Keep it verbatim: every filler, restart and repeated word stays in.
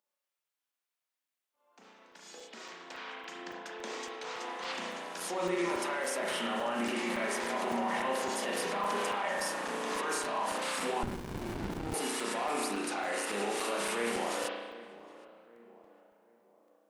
Before leaving the tire section, I wanted to give you guys a couple more helpful tips about the tires. First off, one, since the bottoms of the tires, they will collect rainwater.